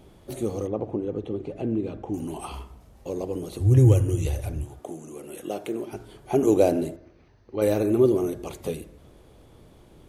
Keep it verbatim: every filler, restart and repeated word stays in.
kii hore laba kun iyo laba iyo toban amniga ku nooc ah oo laba nooc wali waa noo yahay amnigu ku wali waa noo yahay laakiin waxaan waxaan ogaanay way aragnimadu aan bartay